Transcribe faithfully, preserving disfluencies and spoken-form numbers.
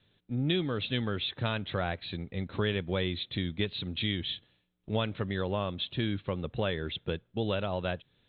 numerous, numerous contracts and, and creative ways to get some juice, one from your alums, two from the players. But we'll let all that